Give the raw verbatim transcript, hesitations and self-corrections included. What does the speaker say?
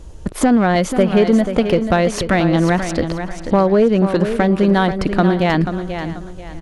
At sunrise they hid in a thicket by a spring and rested, while waiting for the friendly night to come again.